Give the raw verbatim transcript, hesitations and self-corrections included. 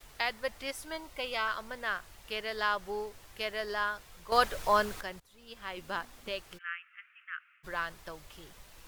Advertisement ꯀꯌꯥ ꯑꯃꯅ ꯀꯦꯔꯥꯂꯥꯕꯨ Kerala God ꯑꯣꯟ country ꯍꯥꯏꯕ ꯇꯦꯒꯂꯥꯏꯟ ꯑꯁꯤꯅ ꯕ꯭ꯔꯥꯟꯗ ꯇꯧꯈꯤ꯫